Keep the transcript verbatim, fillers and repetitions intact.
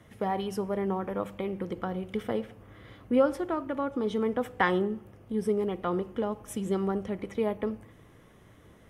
varies over an order of ten to the power eighty-five. We also talked about measurement of time using an atomic clock, cesium one thirty-three atom.